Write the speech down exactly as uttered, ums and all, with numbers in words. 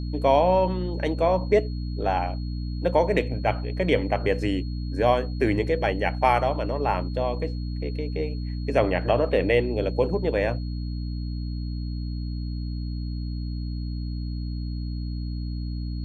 có anh có biết là nó có cái điểm đặc cái điểm đặc biệt gì do từ những cái bài nhạc khoa đó mà nó làm cho cái cái cái cái cái dòng nhạc đó nó trở nên người là cuốn hút như vậy không?